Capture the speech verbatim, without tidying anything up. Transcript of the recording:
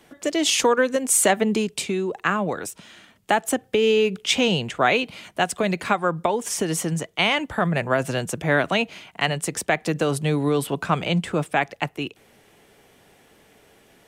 that is shorter than seventy-two hours. That's a big change, right? That's going to cover both citizens and permanent residents, apparently, and it's expected those new rules will come into effect at the